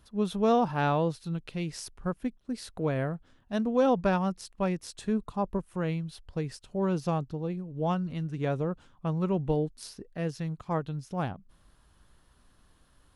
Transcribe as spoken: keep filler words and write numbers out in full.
was well housed in a case perfectly square and well balanced by its two copper frames placed horizontally, one in the other, on little bolts as in Cardan's lamp.